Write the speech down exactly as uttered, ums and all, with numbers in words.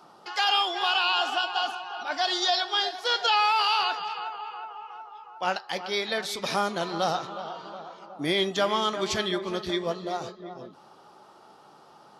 करो वरासतस मगर ये मुंसदाक पढ़ अकेले सुभान अल्लाह मेन जवान वुशन युकन थी वल्लाह